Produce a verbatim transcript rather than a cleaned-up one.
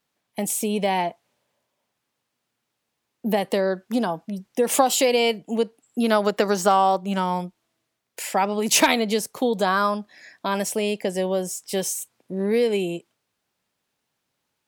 and see that that they're, you know, they're frustrated with, you know, with the result, you know, probably trying to just cool down, honestly, because it was just really